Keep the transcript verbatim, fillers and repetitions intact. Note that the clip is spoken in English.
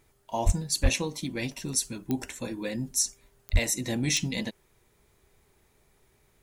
Often, specialty vehicles were booked for events as intermission entertainment.